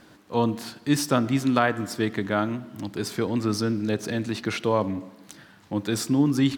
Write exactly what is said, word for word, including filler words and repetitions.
und ist dann diesen Leidensweg gegangen und ist für unsere Sünden letztendlich gestorben und ist nun sich